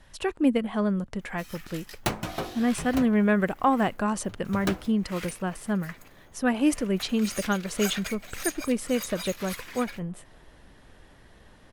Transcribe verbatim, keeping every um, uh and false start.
It struck me that Helen looked a trifle bleak, and I suddenly remembered all that gossip that Marty Keene told us last summer, so I hastily changed the conversation to a perfectly safe subject like orphans.